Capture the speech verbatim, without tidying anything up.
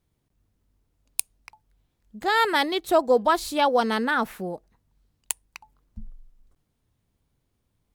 Ghana ne Togo bɔhyia wɔ n'anafoɔ.